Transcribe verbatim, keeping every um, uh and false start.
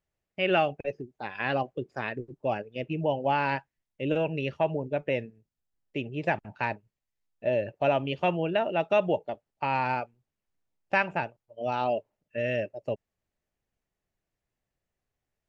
ให้ลองไปศึกษาลองปรึกษาดูก่อนอย่างเงี้ยพี่มองว่าในโลกนี้ข้อมูลก็เป็นสิ่งที่สำคัญเออพอเรามีข้อมูลแล้วเราก็บวกกับความสร้างสรรค์ของเราเออผสม